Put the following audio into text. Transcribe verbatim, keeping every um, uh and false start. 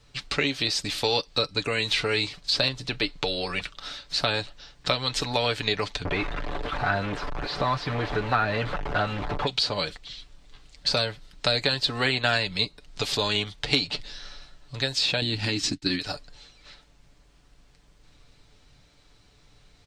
He previously thought that the green tree sounded a bit boring, so they want to liven it up a bit, and starting with the name and the pub sign. So they're going to rename it the Flying Pig. I'm going to show you how to do that.